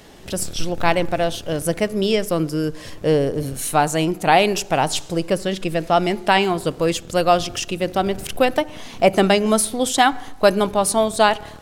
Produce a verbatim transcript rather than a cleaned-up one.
para se deslocarem para as, as academias, onde uh, fazem treinos, para as explicações que eventualmente tenham, os apoios pedagógicos que eventualmente frequentem. É também uma solução, quando não possam usar